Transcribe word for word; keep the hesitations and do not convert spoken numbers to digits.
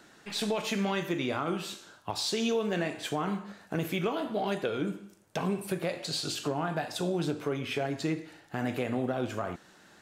Thanks for watching my videos. I'll see you on the next one. And if you like what I do, don't forget to subscribe. That's always appreciated. And again, all those ratings.